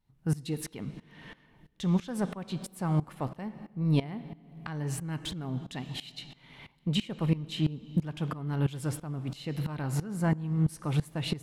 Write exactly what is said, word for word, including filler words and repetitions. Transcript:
z dzieckiem. Czy muszę zapłacić całą kwotę? Nie, ale znaczną część. Dziś opowiem Ci, dlaczego należy zastanowić się dwa razy, zanim skorzysta się z